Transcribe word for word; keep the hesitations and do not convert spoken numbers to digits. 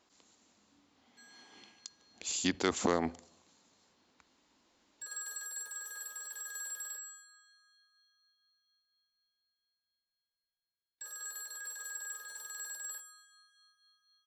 хит эф эм.